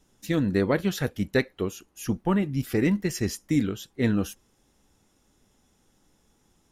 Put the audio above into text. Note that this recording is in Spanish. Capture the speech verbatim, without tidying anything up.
La intervención de varios arquitectos supone diferentes estilos en los